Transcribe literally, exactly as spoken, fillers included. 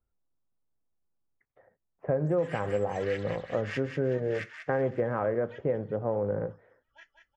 成就感的来源哦，呃，就是当你剪好一个片之后呢，